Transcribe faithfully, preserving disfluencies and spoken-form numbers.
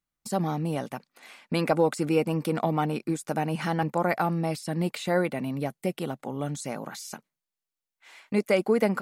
Samaa mieltä, minkä vuoksi vietinkin omani ystäväni hänen poreammeessa Nick Sheridanin ja tekilapullon seurassa. Nyt ei kuitenkaan